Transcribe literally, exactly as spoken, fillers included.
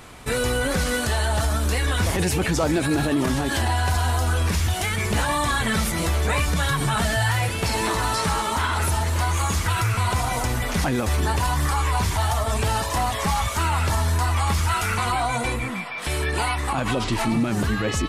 It is because I've never met anyone like you. No one else can break my heart like you. I love you. I've loved you from the moment we raced each other.